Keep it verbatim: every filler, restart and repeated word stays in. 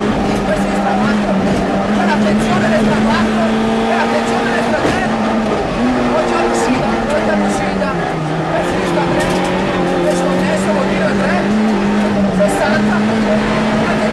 Questo è extra quattro, per attenzione l'extra quattro, per attenzione l'extra tre, poi già l'uscita, poi già l'uscita, questo è extra tre, questo è sconnesso, vuol dire tre, sessanta,